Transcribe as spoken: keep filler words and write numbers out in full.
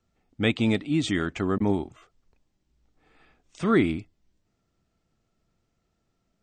making it easier to remove. three.